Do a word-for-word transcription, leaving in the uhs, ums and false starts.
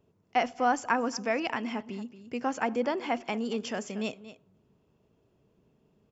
At first, I was very unhappy because I didn't have any interest in it.